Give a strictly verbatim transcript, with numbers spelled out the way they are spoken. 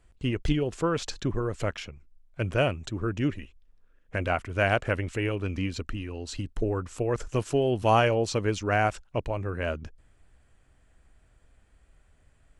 He appealed first to her affection, and then to her duty. And after that, having failed in these appeals, he poured forth the full vials of his wrath upon her head.